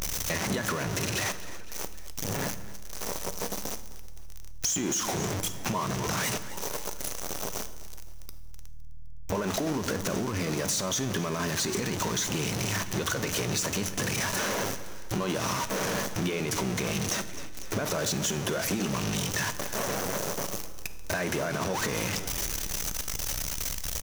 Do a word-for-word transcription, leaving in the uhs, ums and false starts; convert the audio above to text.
ja Grantille. Syyskuu, maanantai. Olen kuullut, että urheilijat saa syntymälahjaksi erikoisgeeniä, jotka tekee niistä ketteriä. No jaa, geenit kun geenit. Mä taisin syntyä ilman niitä. Äiti aina hokee.